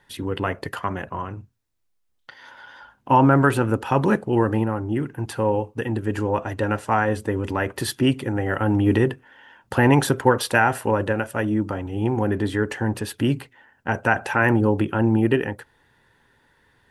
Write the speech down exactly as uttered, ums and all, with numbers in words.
you would like to comment on. All members of the public will remain on mute until the individual identifies they would like to speak and they are unmuted. Planning support staff will identify you by name when it is your turn to speak. At that time, you will be unmuted and